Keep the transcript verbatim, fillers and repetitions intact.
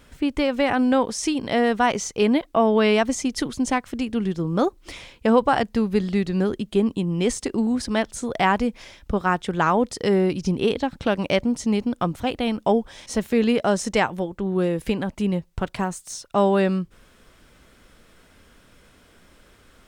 Vi er ved at nå sin øh, vejs ende, og øh, jeg vil sige tusind tak, fordi du lyttede med. Jeg håber, at du vil lytte med igen i næste uge, som altid er det på Radio Loud øh, i din æter klokken atten til nitten om fredagen, og selvfølgelig også der, hvor du øh, finder dine podcasts. Og øh,